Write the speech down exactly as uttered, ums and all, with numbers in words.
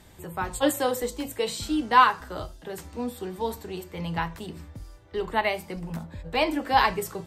să faci. Also, să știți că și dacă răspunsul vostru este negativ, lucrarea este bună. Pentru că a descoperi